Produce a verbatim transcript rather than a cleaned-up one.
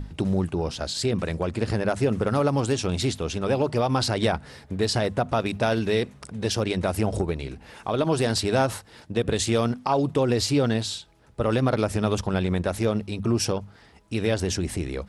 tumultuosas, siempre, en cualquier generación, pero no hablamos de eso, insisto, sino de algo que va más allá de esa etapa vital de desorientación juvenil. Hablamos de ansiedad, depresión, autolesiones, problemas relacionados con la alimentación, incluso ideas de suicidio.